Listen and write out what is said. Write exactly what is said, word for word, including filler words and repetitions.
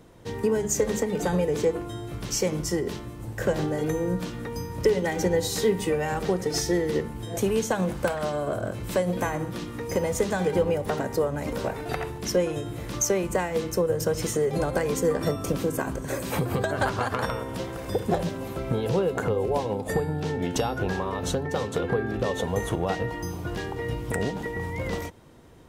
因为身身体上面的一些限制，可能对于男生的视觉啊，或者是体力上的分担，可能身障者就没有办法做到那一块，所以所以在做的时候，其实脑袋也是很挺复杂的。你会渴望婚姻与家庭吗？身障者会遇到什么阻碍？哦